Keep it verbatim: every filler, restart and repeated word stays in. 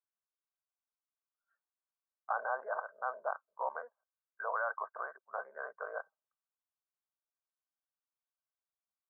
Analia Hernanda Gómez, lograr construir una línea editorial.